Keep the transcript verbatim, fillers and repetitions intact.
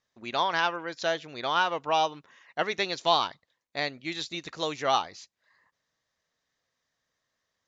We don't have a recession. We don't have a problem. Everything is fine. And you just need to close your eyes.